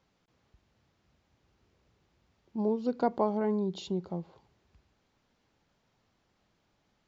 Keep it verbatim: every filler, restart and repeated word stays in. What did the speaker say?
музыка пограничников